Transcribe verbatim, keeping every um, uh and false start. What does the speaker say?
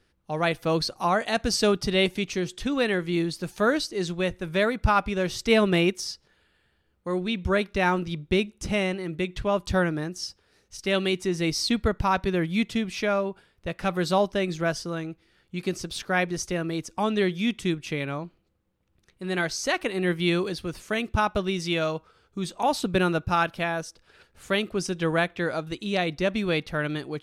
All right, folks, our episode today features two interviews. The first is with the very popular Stalemates, where we break down the Big Ten and Big twelve tournaments. Stalemates is a super popular YouTube show that covers all things wrestling. You can subscribe to Stalemates on their YouTube channel. And then our second interview is with Frank Papalizio, who's also been on the podcast. Frank was the director of the E I W A tournament, which